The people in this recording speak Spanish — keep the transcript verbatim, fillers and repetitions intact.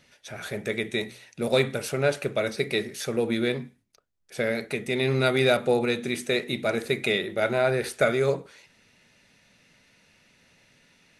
O sea, gente que te... Luego hay personas que parece que solo viven, o sea, que tienen una vida pobre, triste y parece que van al estadio